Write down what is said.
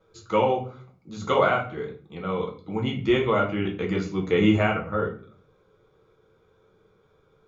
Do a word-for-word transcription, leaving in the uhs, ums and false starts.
Just go, just go after it. You know, when he did go after it against Luka, he had him hurt.